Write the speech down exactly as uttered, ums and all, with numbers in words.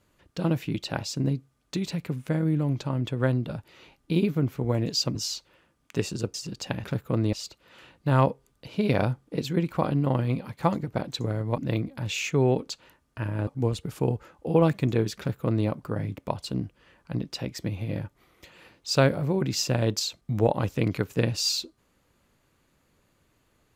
done a few tests, and they do take a very long time to render, even for when it's some. This is a, this is a test. Click on the test. Now here it's really quite annoying. I can't go back to where I was thing as short as it was before. All I can do is click on the upgrade button, and it takes me here. So I've already said what I think of this.